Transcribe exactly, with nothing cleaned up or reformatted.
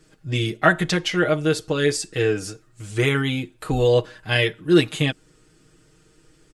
The architecture of this place is very cool. I really can't